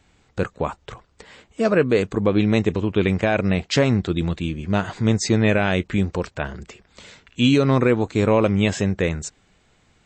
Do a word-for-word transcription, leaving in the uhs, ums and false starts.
per quattro. E avrebbe probabilmente potuto elencarne cento di motivi, ma menzionerà i più importanti. Io non revocherò la mia sentenza.